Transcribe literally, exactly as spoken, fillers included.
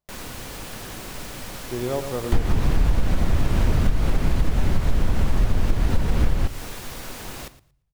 Сериал про рулетку.